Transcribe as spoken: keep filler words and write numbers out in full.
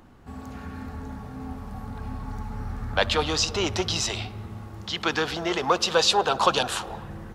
Ma curiosité est aiguisée. Qui peut deviner les motivations d'un Krogan fou?